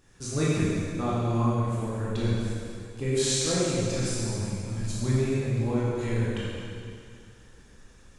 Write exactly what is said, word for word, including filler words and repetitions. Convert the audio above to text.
Lincoln, not long before her death, gave striking testimony of his winning and loyal character.